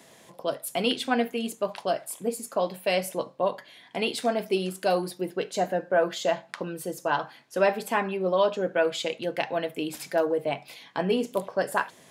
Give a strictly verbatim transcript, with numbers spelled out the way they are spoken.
booklets, and each one of these booklets, this is called a first look book, and each one of these goes with whichever brochure comes as well. So every time you will order a brochure, you'll get one of these to go with it. And these booklets actually